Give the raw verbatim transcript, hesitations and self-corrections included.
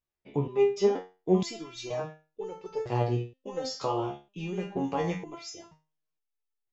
un metge, un cirurgià, un apotecari, una escola i una companya comercial.